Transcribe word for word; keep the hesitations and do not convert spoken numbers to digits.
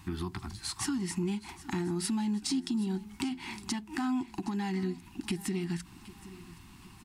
るぞって感じですか？そうですね。あのお住まいの地域によって若干行われる月例が